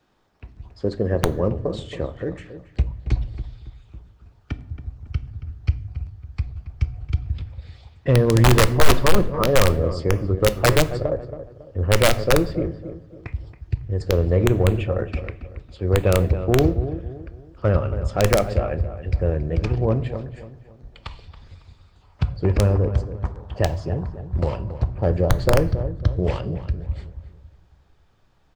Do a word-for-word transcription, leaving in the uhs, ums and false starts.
So it's going to have a one plus charge. And we'll use a polyatomic ion on this here because we've got hydroxide. And hydroxide is here. And it's got a negative one charge. So we write down the full ion, it's hydroxide. It's got a negative one charge. So we find out that it's potassium, one. Hydroxide, one.